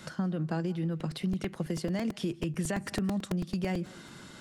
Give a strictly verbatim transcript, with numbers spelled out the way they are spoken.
en train de me parler d'une opportunité professionnelle qui est exactement ton ikigai.